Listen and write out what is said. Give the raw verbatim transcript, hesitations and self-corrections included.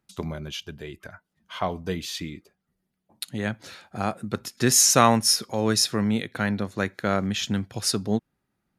to manage the data, how they see it. Yeah, uh, but this sounds always for me a kind of like uh, Mission Impossible.